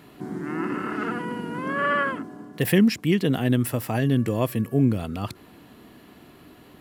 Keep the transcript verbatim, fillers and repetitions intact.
Der Film spielt in einem verfallenen Dorf in Ungarn nach